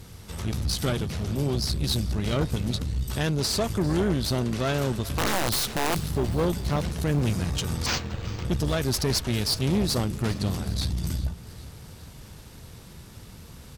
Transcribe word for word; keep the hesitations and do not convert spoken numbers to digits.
if the Strait of Hormuz isn't reopened, and the Socceroos unveil the final squad for World Cup friendly matches. With the latest S B S News, I'm Greg Dyett.